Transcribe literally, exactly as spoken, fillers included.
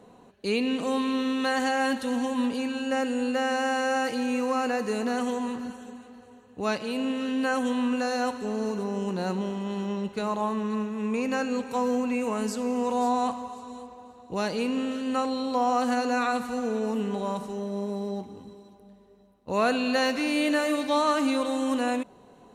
إن أمهاتهم إلا اللائي ولدنهم وإنهم ليقولون منكرا من القول وزورا وإن الله لعفو غفور. والذين يظاهرون